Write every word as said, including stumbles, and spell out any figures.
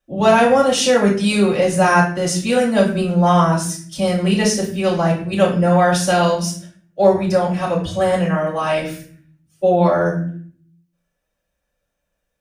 What I want to share with you is that this feeling of being lost can lead us to feel like we don't know ourselves or we don't have a plan in our life for